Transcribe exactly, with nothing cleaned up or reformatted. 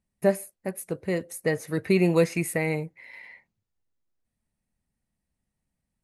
That's that's the pips that's repeating what she's saying.